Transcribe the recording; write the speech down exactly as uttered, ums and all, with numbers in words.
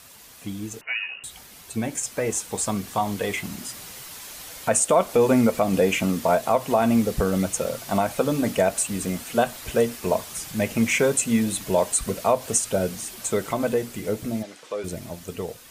these to make space for some foundations. I start building the foundation by outlining the perimeter, and I fill in the gaps using flat plate blocks, making sure to use blocks without the studs to accommodate the opening and closing of the door.